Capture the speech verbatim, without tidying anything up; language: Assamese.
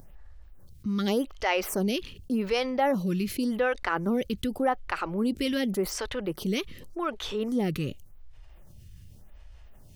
মাইক টাইছনে ইভেণ্ডাৰ হোলিফিল্ডৰ কাণৰ এটুকুৰা কামুৰি পেলোৱা দৃশ্যটো দেখিলে মোৰ ঘিণ লাগে।